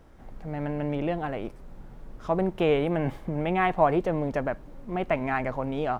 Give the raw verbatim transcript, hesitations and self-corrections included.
ทำไมมันมันมีเรื่องอะไรอีกเขาเป็นเกย์ที่มันมันไม่ง่ายพอที่จะมึงจะแบบไม่แต่งงานกับคนนี้เหรอ